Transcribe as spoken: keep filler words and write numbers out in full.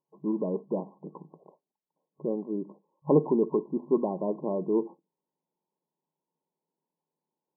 روی براش دست بکن. کنریک حالا کوله پشتیش رو بغل کرد و